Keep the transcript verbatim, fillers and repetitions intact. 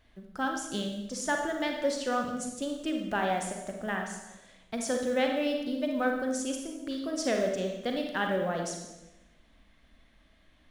comes in to supplement the strong instinctive bias of the class, and so to render it even more consistently conservative than it otherwise